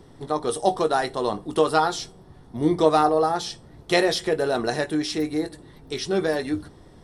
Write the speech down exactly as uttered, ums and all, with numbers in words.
az akadálytalan utazás, munkavállalás, kereskedelem lehetőségét, és növeljük